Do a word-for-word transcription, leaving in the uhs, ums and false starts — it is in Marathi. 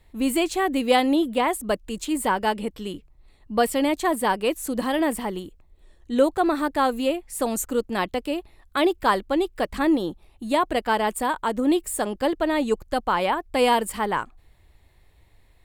विजेच्या दिव्यांनी गॅसबत्तीची जागा घेतली. बसण्याच्या जागेत सुधारणा झाली. लोकमहाकाव्ये, संस्कृत नाटके आणि काल्पनिक कथांनी या प्रकाराचा आधुनिक संकल्पनायुक्त पाया तयार झाला.